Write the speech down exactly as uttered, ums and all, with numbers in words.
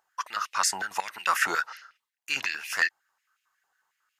nach passenden Worten dafür. Edel fällt